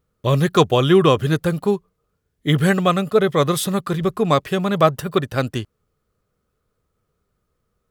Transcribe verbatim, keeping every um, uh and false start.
ଅନେକ ବଲିଉଡ୍ ଅଭିନେତାଙ୍କୁ ଇଭେଣ୍ଟମାନଙ୍କରେ ପ୍ରଦର୍ଶନ କରିବାକୁ ମାଫିଆମାନେ ବାଧ୍ୟ କରିଥାନ୍ତି।